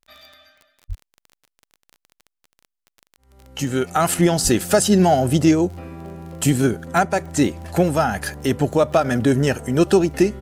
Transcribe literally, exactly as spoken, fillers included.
Tu veux influencer facilement en vidéo? Tu veux impacter, convaincre et pourquoi pas même devenir une autorité?